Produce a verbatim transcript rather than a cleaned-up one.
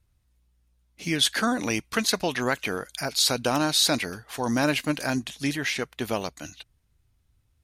He is currently Principal Director at Sadhana Center for Management and Leadership Development.